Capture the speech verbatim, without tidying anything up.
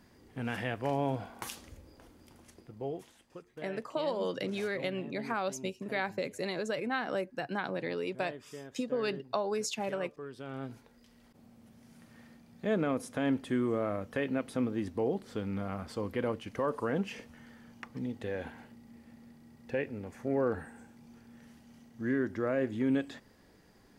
And I have all the bolts put back in the cold, in, and you were in your house making graphics, and it was like not like that, not literally, but people started, would always try to like. On. And now it's time to uh, tighten up some of these bolts, and uh, so get out your torque wrench. We need to tighten the four rear drive unit